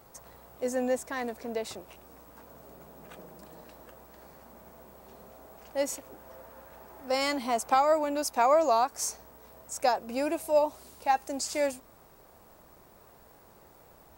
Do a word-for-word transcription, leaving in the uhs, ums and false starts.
is in this kind of condition. This van has power windows, power locks. It's got beautiful captain's chairs